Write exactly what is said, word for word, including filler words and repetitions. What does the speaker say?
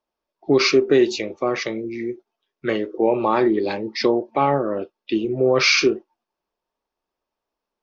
故事背景发生于美国马里兰州巴尔的摩市。